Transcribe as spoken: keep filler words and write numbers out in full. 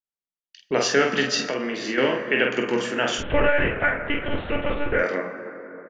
La seva principal missió era proporcionar suport aeri tàctic als tropes de terra.